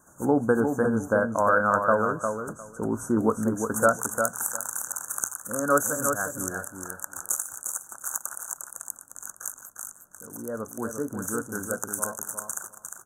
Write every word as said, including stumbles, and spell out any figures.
a little bit of things that are in our colors. So we'll see what makes the cut. And our second pack here. So we have a Forsaken Drifters at the top.